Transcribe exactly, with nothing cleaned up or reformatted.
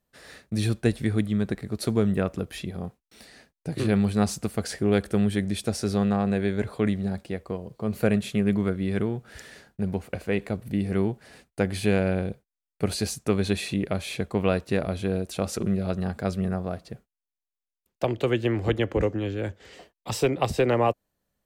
když ho teď vyhodíme, tak jako co budeme dělat lepšího. Takže hmm. možná se to fakt schyluje k tomu, že když ta sezona nevyvrcholí v nějaký jako konferenční ligu ve výhru nebo v F A Cup výhru, takže prostě se to vyřeší až jako v létě a že třeba se udělá nějaká změna v létě. Tam to vidím hodně podobně, že asi, asi nemá